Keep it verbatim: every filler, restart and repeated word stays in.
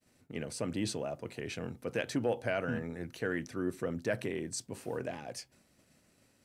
you know, some diesel application. But that two-bolt pattern mm. had carried through from decades before that.